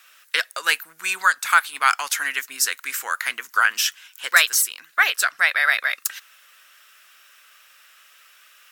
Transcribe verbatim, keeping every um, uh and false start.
it, like, we weren't talking about alternative music before kind of grunge hits right. the scene. Right, so. right, right, right, right.